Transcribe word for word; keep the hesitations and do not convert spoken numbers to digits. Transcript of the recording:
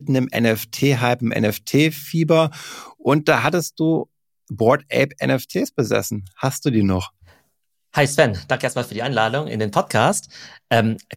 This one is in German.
im N F T-Hype, im N F T-Fieber. Und da hattest du Bored Ape N F Ts besessen. Hast du die noch? Hi Sven, danke erstmal für die Einladung in den Podcast. Ähm,